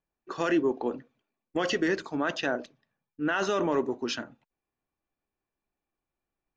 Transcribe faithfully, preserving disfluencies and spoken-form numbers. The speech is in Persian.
کاری بکن، ما که بهت کمک کردیم، نذار ما رو بکشن.